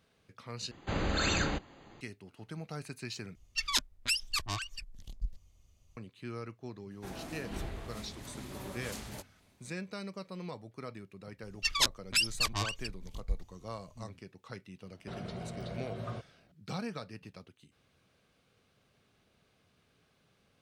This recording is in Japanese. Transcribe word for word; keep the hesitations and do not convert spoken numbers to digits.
関心系統をとても大切にしてる。ここに キューアール コードを用意してそこから取得することで、全体の方のまあ僕らでいうと大体 ろくパーセント から じゅうさんパーセント 程度の方とかがアンケート書いていただけてるんですけれども、誰が出てた時